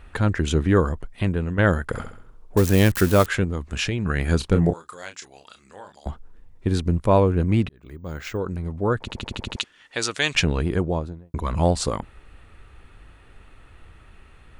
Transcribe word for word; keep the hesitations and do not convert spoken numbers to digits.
countries of Europe and in America, where the introduction of machinery has been more gradual and normal, it has been followed immediately by a shortening of work, as eventually it was in England also.